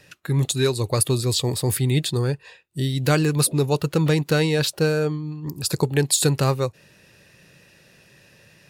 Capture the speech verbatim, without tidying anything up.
que muitos deles, ou quase todos eles, são, são finitos, não é? E dar-lhe uma segunda volta também tem esta, esta componente sustentável.